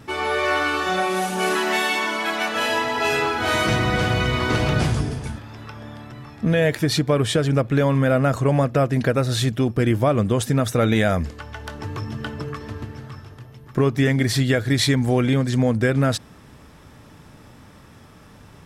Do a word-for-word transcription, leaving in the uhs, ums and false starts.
Νέα έκθεση παρουσιάζει με τα πλέον μελανά χρώματα την κατάσταση του περιβάλλοντος στην Αυστραλία. Πρώτη έγκριση για χρήση εμβολίων της Μοντέρνας